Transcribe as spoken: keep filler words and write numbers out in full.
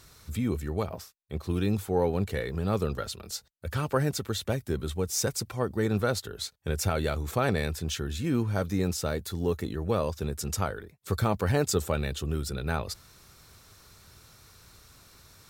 view of your wealth, including four oh one k and other investments. A comprehensive perspective is what sets apart great investors, and it's how Yahoo Finance ensures you have the insight to look at your wealth in its entirety. For comprehensive financial news and analysis.